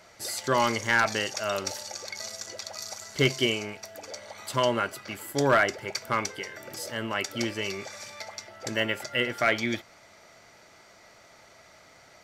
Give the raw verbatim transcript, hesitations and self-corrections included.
strong habit of picking tall nuts before I pick pumpkins, and like using, and then if if I use